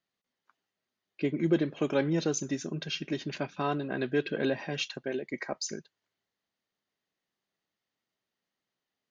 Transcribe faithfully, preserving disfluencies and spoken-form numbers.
Gegenüber dem Programmierer sind diese unterschiedlichen Verfahren in eine virtuelle Hash-Tabelle gekapselt.